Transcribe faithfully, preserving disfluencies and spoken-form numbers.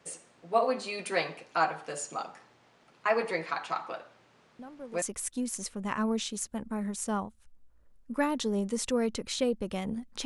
What would you drink out of this mug? I would drink hot chocolate. Numberless excuses for the hours she spent by herself. Gradually, the story took shape again.